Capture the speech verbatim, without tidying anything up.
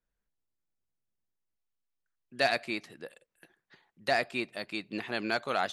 ده اكيد ده, ده اكيد اكيد نحن بناكل